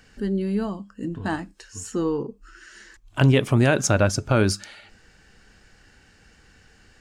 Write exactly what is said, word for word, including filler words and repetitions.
In New York, in mm. fact. So, and yet from the outside, I suppose,